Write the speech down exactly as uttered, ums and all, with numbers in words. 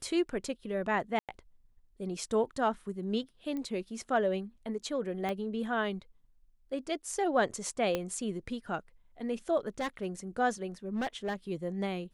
too particular about that. Then he stalked off with the meek hen turkeys following and the children lagging behind. They did so want to stay and see the peacock, and they thought the ducklings and goslings were much luckier than they.